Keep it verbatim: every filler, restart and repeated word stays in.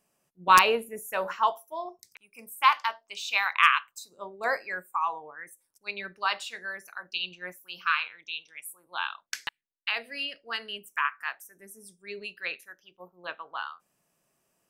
Why is this so helpful? You can set up the Share app to alert your followers when your blood sugars are dangerously high or dangerously low. Everyone needs backup, so this is really great for people who live alone.